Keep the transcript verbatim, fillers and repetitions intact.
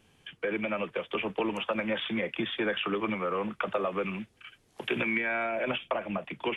περίμεναν ότι αυτός ο πόλεμος θα είναι μια σημειακή σύραξη ολίγων ημερών, καταλαβαίνουν ότι είναι μια, ένας πραγματικός